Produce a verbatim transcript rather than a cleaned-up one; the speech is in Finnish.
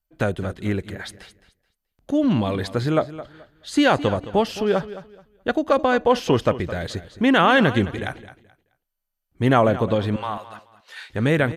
näyttäytyvät ilkeästi. Kummallista, sillä siat ovat possuja, ja kukapa ei possuista pitäisi. Minä ainakin pidän. Minä olen kotoisin maalta, ja meidän